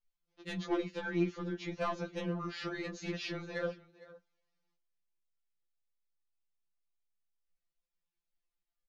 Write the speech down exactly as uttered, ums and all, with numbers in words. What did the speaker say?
In twenty thirty, for their two thousandth anniversary, and see a show there.